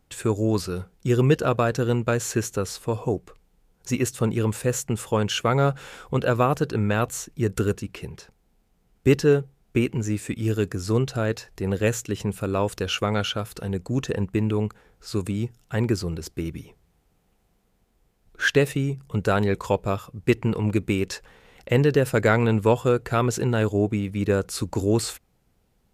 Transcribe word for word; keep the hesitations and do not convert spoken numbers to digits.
für Rose, ihre Mitarbeiterin bei Sisters for Hope. Sie ist von ihrem festen Freund schwanger und erwartet im März ihr drittes Kind. Bitte beten Sie für ihre Gesundheit, den restlichen Verlauf der Schwangerschaft, eine gute Entbindung sowie ein gesundes Baby. Steffi und Daniel Kroppach bitten um Gebet. Ende der vergangenen Woche kam es in Nairobi wieder zu Groß